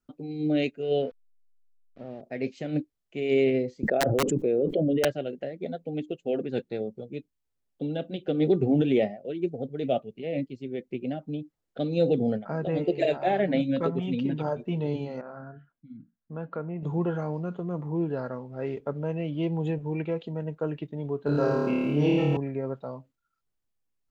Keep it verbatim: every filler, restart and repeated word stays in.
तुम एक अ, एडिक्शन के शिकार हो चुके हो, तो मुझे ऐसा लगता है कि ना तुम इसको छोड़ भी सकते हो, क्योंकि तुमने अपनी कमी को ढूंढ लिया है। और ये बहुत बड़ी बात होती है किसी व्यक्ति की ना, अपनी कमियों को ढूंढना। तो अरे हमको क्या लगता है, अरे यार नहीं मैं तो कुछ कमी नहीं, की मैं तो ठीक बात ही हूँ। नहीं है यार। हम्म। मैं कमी ढूंढ रहा हूँ ना, तो मैं भूल जा रहा हूँ भाई। अब मैंने ये मुझे भूल गया कि मैंने कल कितनी बोतल दारू पी, ये भूल गया, बताओ।